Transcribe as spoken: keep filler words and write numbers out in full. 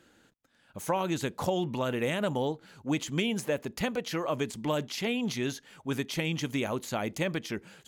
A frog is a cold-blooded animal, which means that the temperature of its blood changes with a change of the outside temperature.